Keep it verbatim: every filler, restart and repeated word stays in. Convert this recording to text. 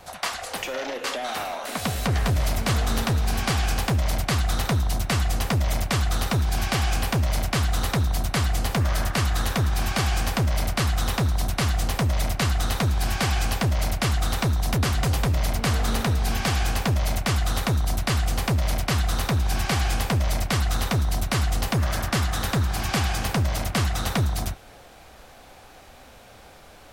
Turn it down.